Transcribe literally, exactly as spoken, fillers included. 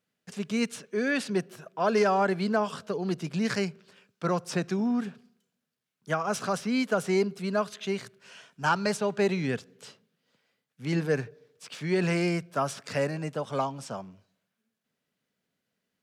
Wie geht es uns mit alle Jahre Weihnachten um mit die gleiche Prozedur? Ja, es kann sein, dass eben die Weihnachtsgeschichte nicht mehr so berührt, weil wir das Gefühl haben, das kenne ich doch langsam.